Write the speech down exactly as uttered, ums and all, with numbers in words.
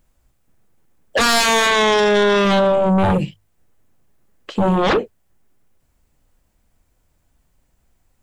Eh, ¿qué?